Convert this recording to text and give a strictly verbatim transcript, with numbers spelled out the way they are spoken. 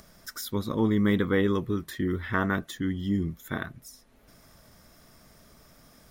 This was only made available to Hannah two Hume fans.